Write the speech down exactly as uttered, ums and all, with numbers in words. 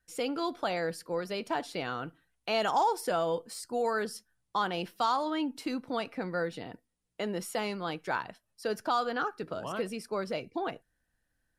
single player scores a touchdown and also scores on a following two-point conversion in the same like drive. So it's called an octopus because he scores eight points.